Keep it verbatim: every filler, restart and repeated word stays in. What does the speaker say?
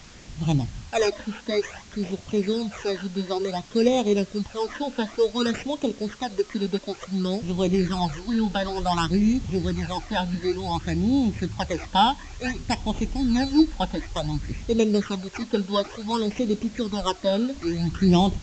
Vraiment. À la tristesse qui vous représente s'ajoute désormais la colère et l'incompréhension face au relâchement qu'elle constate depuis le déconfinement. Je vois des gens jouer au ballon dans la rue, je vois des gens faire du vélo en famille, ils ne se protègent pas et par conséquent ne vous protègent pas non plus. Et même dans sa boutique, elle doit souvent lancer des piqûres de rappel et une cliente